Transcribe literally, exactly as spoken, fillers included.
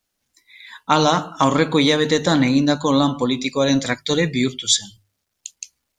Hala, aurreko hilabeteetan egindako lan politikoaren traktore bihurtu zen.